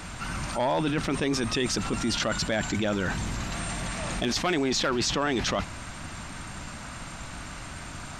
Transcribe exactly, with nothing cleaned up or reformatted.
all the different things it takes to put these trucks back together. And it's funny when you start restoring a truck,